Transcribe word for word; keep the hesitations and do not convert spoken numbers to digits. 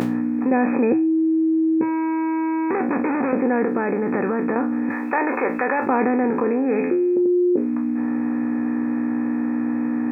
నా స్నేహితునాడు పాడిన తర్వాత తాను చెత్తగా పాడాననుకుని